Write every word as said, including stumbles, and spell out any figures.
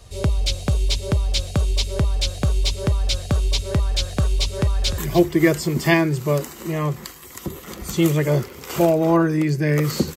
Hope to get some tens, but you know, it seems like a tall order these days.